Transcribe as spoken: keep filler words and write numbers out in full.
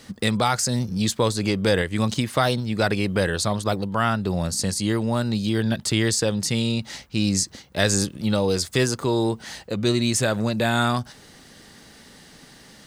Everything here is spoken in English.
In boxing, you're supposed to get better. If you're going to keep fighting, you got to get better. It's almost like LeBron doing. Since year one to year to year seventeen, he's, as his, you know, his physical abilities have went down,